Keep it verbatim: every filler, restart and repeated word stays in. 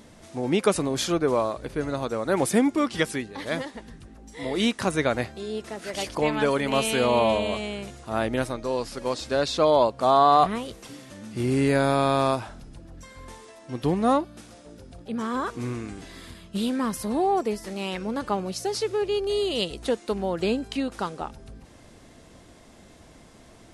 もうミカさんの後ろでは エフエム 那覇ではねもう扇風機がついてねもういい風がねいい風が吹き込んでおりますよ。はい、皆さんどうお過ごしでしょうか。はい、いやもうどんな今、うん、今そうですねもうなんかもう久しぶりにちょっともう連休感が